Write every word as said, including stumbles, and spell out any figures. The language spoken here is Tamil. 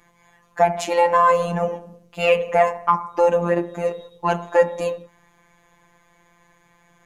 கற்றிலனாயினும் கேட்க அஃதொருவற்கு ஒற்கத்தின்